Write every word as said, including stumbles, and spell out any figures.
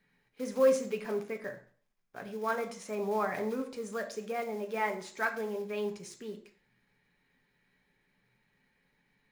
His voice had become thicker, but he wanted to say more and moved his lips again and again, struggling in vain to speak.